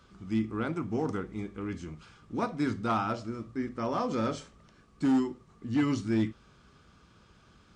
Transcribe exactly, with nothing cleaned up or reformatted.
the render border in region. What this does, it allows us to use the